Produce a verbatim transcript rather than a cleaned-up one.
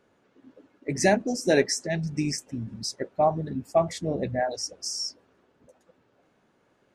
Examples that extend these themes are common in functional analysis.